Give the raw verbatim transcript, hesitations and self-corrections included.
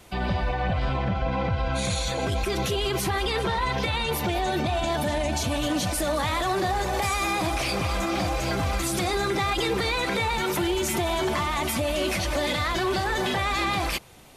We could keep trying, but things will never change, so I don't look back. Still I'm dying with every step I take, but I don't look back.